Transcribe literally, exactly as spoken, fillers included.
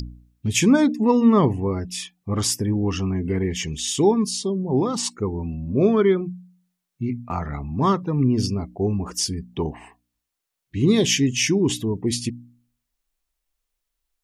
начинают волновать, растревоженные горячим солнцем, ласковым морем и ароматом незнакомых цветов. Пьянящее чувство постепенно